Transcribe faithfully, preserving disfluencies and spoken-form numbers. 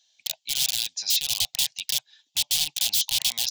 i la realització de la pràctica no poden transcórrer més